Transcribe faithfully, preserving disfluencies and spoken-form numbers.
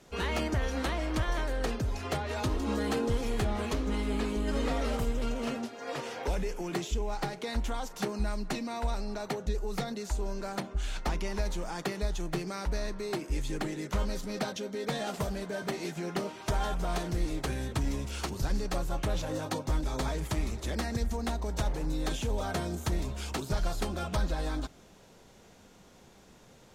My man, my man, my man, my man. What the only show I can trust you. Nam tima wanga kote uzandi songa. I can let you, I can let you be my baby. If you really promise me that you'll be there for me, baby. If you do right by me, baby. Uzandi basa pressure ya kupanga wifi. Chene nifuna kotabe ni assurance. Uzaka sunga banja yanga.